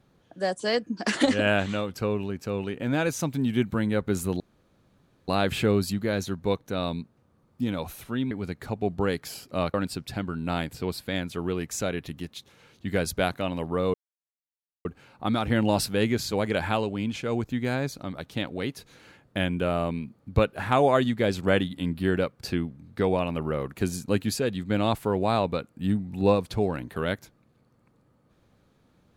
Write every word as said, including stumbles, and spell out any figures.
that's it. Yeah, no, totally, totally. And that is something you did bring up is the live shows. You guys are booked, um, you know, three with a couple breaks uh, starting September ninth. So us fans are really excited to get you guys back on, on the road. I'm out here in Las Vegas, so I get a Halloween show with you guys. Um, I can't wait. And um, but how are you guys ready and geared up to go out on the road? Because like you said, you've been off for a while, but you love touring, correct?